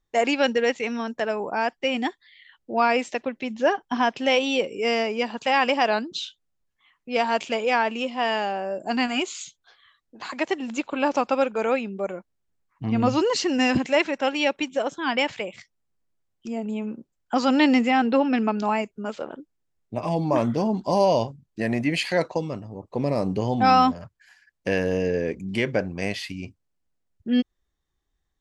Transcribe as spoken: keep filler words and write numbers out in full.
تقريبا دلوقتي. اما انت لو قعدت هنا وعايز تاكل بيتزا هتلاقي، يا هتلاقي عليها رانش، يا هتلاقي عليها اناناس. الحاجات اللي دي كلها تعتبر جرايم بره. يعني ما امم. اظنش ان هتلاقي في ايطاليا بيتزا اصلا عليها فراخ. يعني اظن ان دي عندهم من الممنوعات مثلا. لا هم عندهم اه يعني دي مش حاجة كومن، هو كومن عندهم اه. آه جبن ماشي،